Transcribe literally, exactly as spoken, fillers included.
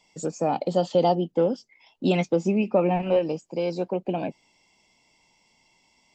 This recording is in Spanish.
o sea, es hacer hábitos, y en específico hablando del estrés, yo creo que lo mejor